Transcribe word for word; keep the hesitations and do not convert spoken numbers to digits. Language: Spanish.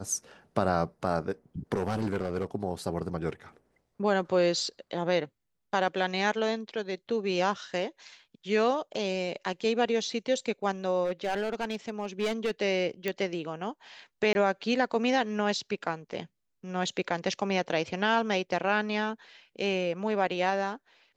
para, para de- probar el verdadero como sabor de Mallorca? Bueno, pues a ver, para planearlo dentro de tu viaje, yo eh, aquí hay varios sitios que cuando ya lo organicemos bien yo te, yo te digo, ¿no? Pero aquí la comida no es picante, no es picante, es comida tradicional, mediterránea, eh, muy variada.